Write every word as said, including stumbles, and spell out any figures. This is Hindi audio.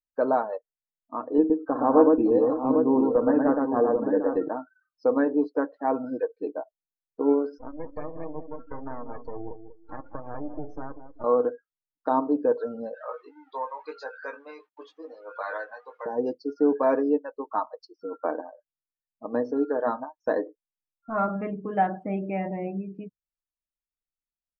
कला है। हाँ, एक एक कहावत भी है कि जो समय का ख्याल नहीं रखेगा, समय भी उसका ख्याल नहीं रखेगा। तो हमें टाइम मैनेजमेंट करना आना चाहिए। आप पढ़ाई के साथ और काम भी कर रही हैं, और इन दोनों के चक्कर में कुछ भी नहीं हो पा रहा है, ना तो पढ़ाई अच्छे से हो पा रही है, ना तो काम अच्छे से हो पा रहा है। अब मैं सही कह रहा हूँ ना शायद? हाँ, बिल्कुल आप सही कह रहे हैं ये चीज़।